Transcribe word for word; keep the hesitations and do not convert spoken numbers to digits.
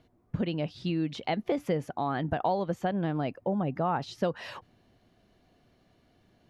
putting a huge emphasis on, but all of a sudden I'm like, oh my gosh. So